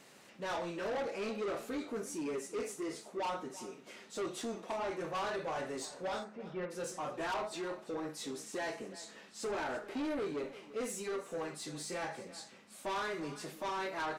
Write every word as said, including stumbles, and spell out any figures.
Now we know what angular frequency is. It's this quantity. So two pi divided by this quantity gives us about zero point two seconds. So our period is zero point two seconds. Finally, to find our